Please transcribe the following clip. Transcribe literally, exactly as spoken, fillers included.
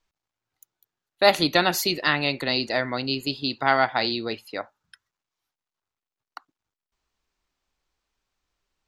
Felly dyna sydd angen gwneud er mwyn iddi hi barhau i weithio.